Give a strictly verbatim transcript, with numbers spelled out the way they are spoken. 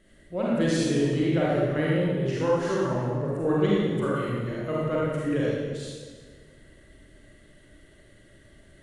One visit indeed I had made in his Yorkshire home before leaving for India of but a few days.